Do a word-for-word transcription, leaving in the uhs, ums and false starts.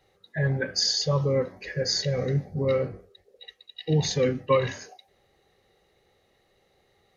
and Subercaseaux were also both